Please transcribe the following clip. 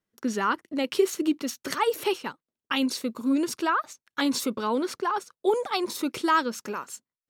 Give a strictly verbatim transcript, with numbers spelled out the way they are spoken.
gesagt, in der Kiste gibt es drei Fächer. Eins für grünes Glas, eins für braunes Glas und eins für klares Glas.